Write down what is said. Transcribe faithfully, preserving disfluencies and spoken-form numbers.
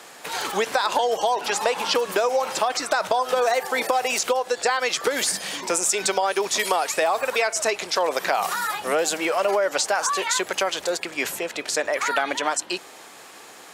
with that whole hog, just making sure no one touches that bongo. Everybody's got the damage boost. Doesn't seem to mind all too much. They are going to be able to take control of the car. For those of you unaware of the stats, Supercharger does give you fifty percent extra damage, and that's equal